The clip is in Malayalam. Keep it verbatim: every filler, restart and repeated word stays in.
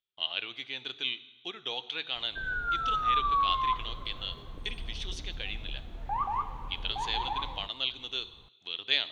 ആരോഗ്യ കേന്ദ്രത്തിൽ ഒരു ഡോക്ടറെ കാണാൻ ഇത്ര നേരമൊക്കെ കാത്തിരിക്കണോ എന്ന് എനിക്ക് വിശ്വസിക്കാൻ കഴിയുന്നില്ല. ഇത്തരം സേവനത്തിന് പണം നൽകുന്നത് വെറുതെയാണ്.